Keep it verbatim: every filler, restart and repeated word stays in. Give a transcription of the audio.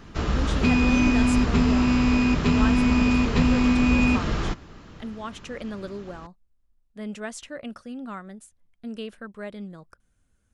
When she had lain thus for a while, the wise woman carried her into her cottage, and washed her in the little well, then dressed her in clean garments, and gave her bread and milk.